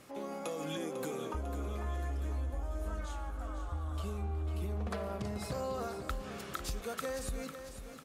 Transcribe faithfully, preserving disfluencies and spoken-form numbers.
Sugar cane sweet,